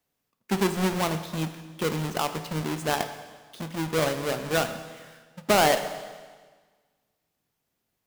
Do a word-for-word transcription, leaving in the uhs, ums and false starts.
because you want to keep getting these opportunities that keep you going, run, run. But